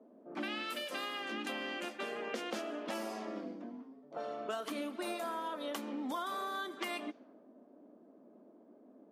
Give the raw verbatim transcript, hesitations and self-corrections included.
Well, here we are in one